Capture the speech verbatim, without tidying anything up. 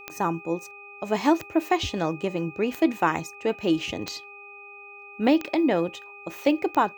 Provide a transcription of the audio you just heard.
examples of a health professional giving brief advice to a patient. Make a note or think about